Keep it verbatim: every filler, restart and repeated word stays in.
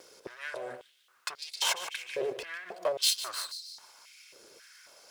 To make a shortcut that appeared on the shelf.